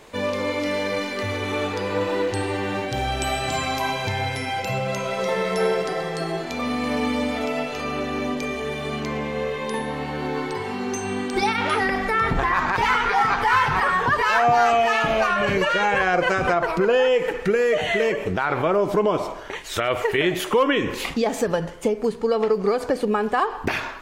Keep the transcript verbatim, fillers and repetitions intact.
Mâncarea artata, plec, plec, plec. Dar vă rog frumos să fiți cuminți. Ia să văd, ți-ai pus puloverul gros pe sub manta? Da.